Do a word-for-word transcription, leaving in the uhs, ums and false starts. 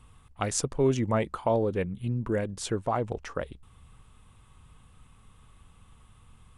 I suppose you might call it an inbred survival trait.